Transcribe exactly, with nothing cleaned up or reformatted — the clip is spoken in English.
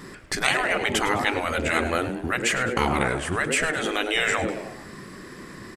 Today we're going to be talking with a gentleman, Richard Alvarez. Richard is an unusual